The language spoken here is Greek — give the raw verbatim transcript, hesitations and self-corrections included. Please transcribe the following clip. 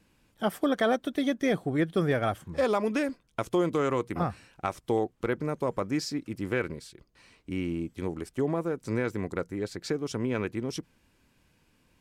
Αφού όλα καλά, τότε γιατί έχουμε, γιατί τον διαγράφουμε. Έλα μου ντε, αυτό είναι το ερώτημα. Α. Αυτό πρέπει να το απαντήσει η κυβέρνηση. Η κοινοβουλευτική ομάδα της Νέας Δημοκρατίας εξέδωσε μία ανακοίνωση